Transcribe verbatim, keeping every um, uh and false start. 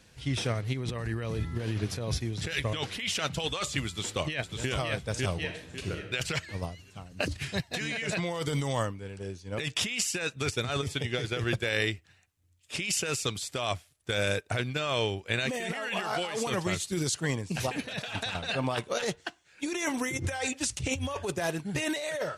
Keyshawn, he was already ready, ready to tell us he was the star. No, Keyshawn told us he was the star. Yeah, the star. Yeah. Yeah. That's how it works. Yeah. Yeah. That's right. A lot of times. Do you, it's more the norm than it is, you know? And Key says, listen, I listen to you guys every day. Key says some stuff that I know, and I Man, can hear I, in your I, voice I want to reach through the screen and slap it sometimes. I'm like, hey, you didn't read that. You just came up with that in thin air.